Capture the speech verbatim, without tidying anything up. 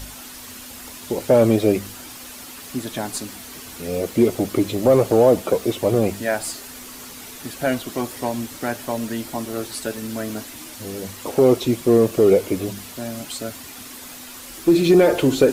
What firm is he? He's a Jansen. Yeah, beautiful pigeon. Wonderful Ivecock, this one, isn't he? Yes. His parents were both from bred from the Ponderosa stud in Weymouth. Yeah. Quality through and through, that pigeon. Very much so. This is your natural sex